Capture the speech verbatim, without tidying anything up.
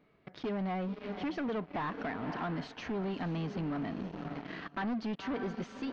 Q and A, here's a little background on this truly amazing woman. Anna Dutra is the C